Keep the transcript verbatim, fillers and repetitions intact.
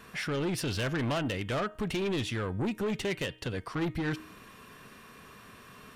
Releases every Monday, Dark Poutine is your weekly ticket to the creepier